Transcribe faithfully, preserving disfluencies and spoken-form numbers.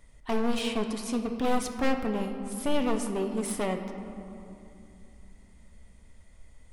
"I wish you to see the place properly, seriously," he said.